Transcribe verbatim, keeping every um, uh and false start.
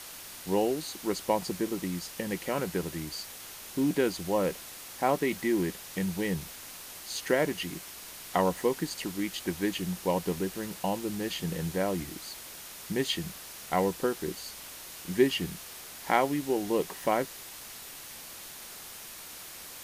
Roles, responsibilities, and accountabilities. Who does what, how they do it, and when. Strategy. Our focus to reach the vision while delivering on the mission and values. Mission. Our purpose. Vision. How we will look five